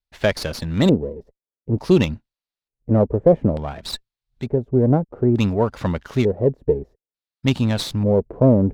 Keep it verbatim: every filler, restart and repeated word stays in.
affects us in many ways, including in our professional lives, because we are not creating work from a clear headspace, making us more prone